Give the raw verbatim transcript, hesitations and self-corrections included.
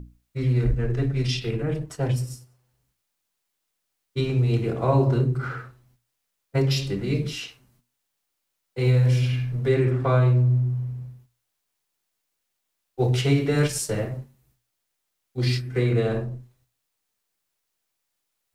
bir yerlerde bir şeyler ters. E-maili aldık. Patch dedik. Eğer verify OK derse bu şifreyle